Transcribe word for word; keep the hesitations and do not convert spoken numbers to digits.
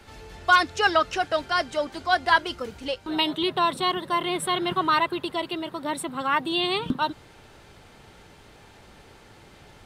पांच लाख टंका यौतुक दाबी करथिले। मेंटली टॉर्चर कर रहे हैं सर, मेरे को मारा पीटी करके मेरे को घर से भगा दिए हैं। और